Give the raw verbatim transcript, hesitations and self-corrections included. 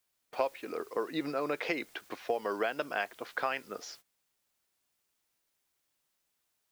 popular, or even own a cape to perform a random act of kindness.